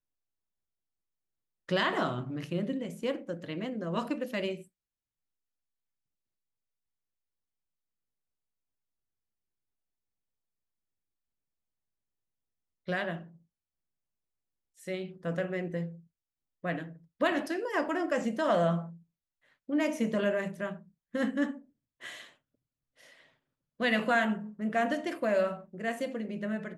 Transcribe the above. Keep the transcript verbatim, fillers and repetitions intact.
Claro, imagínate el desierto, tremendo. ¿Vos qué preferís? Claro, sí, totalmente. Bueno, bueno, estuvimos de acuerdo en casi todo. Un éxito lo nuestro. Bueno, Juan, me encantó este juego. Gracias por invitarme a participar.